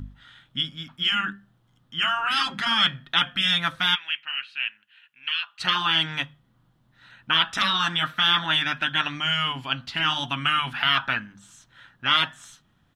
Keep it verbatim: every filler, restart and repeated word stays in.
You, you, you're, you're real good at being a family person. Not telling, not telling your family that they're gonna move until the move happens. That's,